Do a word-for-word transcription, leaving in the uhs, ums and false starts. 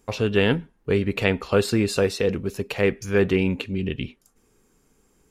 Rotterdam, where he became closely associated with the Cape Verdean community.